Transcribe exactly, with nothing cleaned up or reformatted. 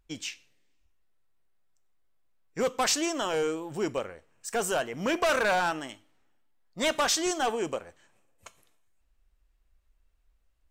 Ич. И вот пошли на выборы, сказали, мы бараны. Не пошли на выборы.